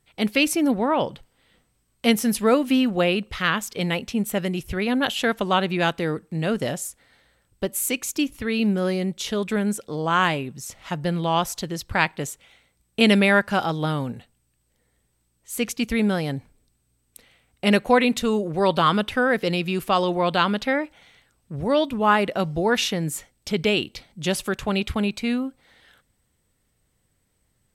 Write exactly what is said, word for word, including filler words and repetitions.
and facing the world. And since Roe v. Wade passed in nineteen seventy-three, I'm not sure if a lot of you out there know this, but sixty-three million children's lives have been lost to this practice in America alone. sixty-three million. And according to Worldometer, if any of you follow Worldometer, worldwide abortions to date, just for twenty twenty-two,